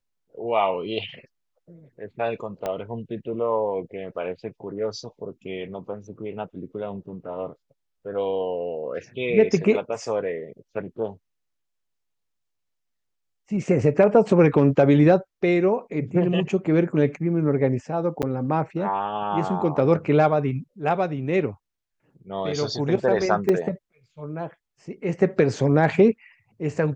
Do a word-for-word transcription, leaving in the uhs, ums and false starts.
Wow, y esta del contador es un título que me parece curioso porque no pensé que hubiera una película de un contador, pero es que Fíjate se que trata sobre, sobre qué. sí, se, se trata sobre contabilidad, pero eh, tiene mucho que ver con el crimen organizado, con la mafia, y es un Ah, contador que lava, din- lava dinero. no, eso Pero sí está curiosamente interesante. este personaje, sí, este personaje es